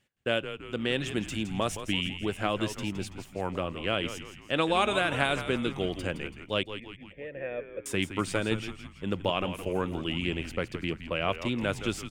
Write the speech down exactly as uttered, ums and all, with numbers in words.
that the management team must be with how this team has performed on the ice. And a lot of that has been the goaltending. Like, you can't have a save percentage in the bottom four in the league and expect to be a playoff team. That's just